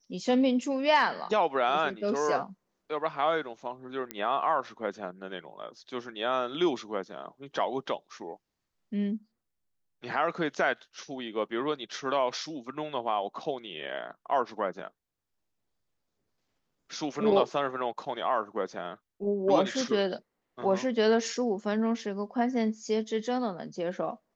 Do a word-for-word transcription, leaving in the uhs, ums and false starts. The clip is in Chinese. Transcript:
你生病住院了，要不然你就是要不然还有一种方式，就是你按二十块钱的那种来，就是你按六十块钱，你找个整数，嗯，你还是可以再出一个，比如说你迟到十五分钟的话，我扣你二十块钱，十五分钟到三十分钟我扣你二十块钱。我是觉得，嗯、我是觉得十五分钟是一个宽限期，这真的能接受。